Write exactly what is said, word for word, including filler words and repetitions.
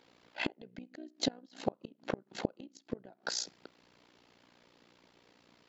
had the biggest jumps for it for its products.